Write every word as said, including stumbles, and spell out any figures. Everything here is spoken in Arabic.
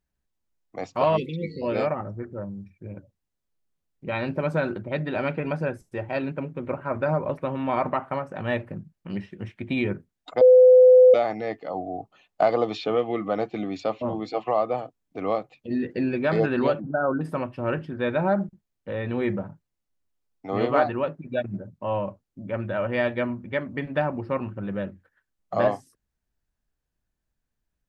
ما اه يسمحلكش دي صغيرة إنك. على فكرة، مش يعني انت مثلا تعد الاماكن مثلا السياحية اللي انت ممكن تروحها في دهب، اصلا هم اربع خمس اماكن، مش مش كتير. لا هناك، أو أغلب الشباب والبنات اللي بيسافروا اه بيسافروا على دهب دلوقتي. اللي اللي هي جامدة دلوقتي بجد. بقى ولسه ما اتشهرتش زي دهب، آه، نويبع. نويبع نويبع. دلوقتي جامدة، اه جامدة أوي، هي جنب جنب بين دهب وشرم، خلي بالك. اه. بس